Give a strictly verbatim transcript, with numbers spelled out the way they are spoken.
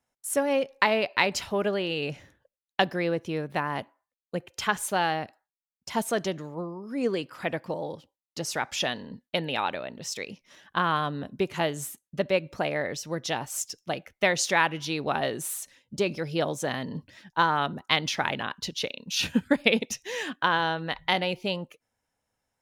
So I I I totally agree with you that, like, Tesla Tesla did really critical disruption in the auto industry, um, because the big players were just like their strategy was dig your heels in, um, and try not to change, right? Um, and I think